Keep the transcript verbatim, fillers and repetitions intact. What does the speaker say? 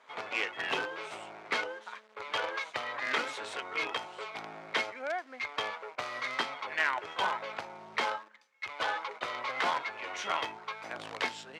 Get loose. Loose as a goose. You heard me. Now pump. Pump your trunk. That's what I say.